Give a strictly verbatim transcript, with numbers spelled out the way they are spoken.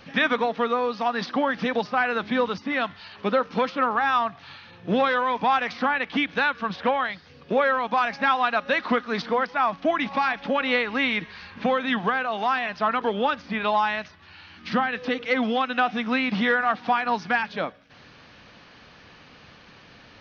Difficult for those on the scoring table side of the field to see them, but they're pushing around Warrior Robotics, trying to keep them from scoring. Warrior Robotics now lined up. They quickly score. It's now a forty-five twenty-eight lead for the Red Alliance, our number one seeded Alliance, trying to take a one to nothing lead here in our finals matchup.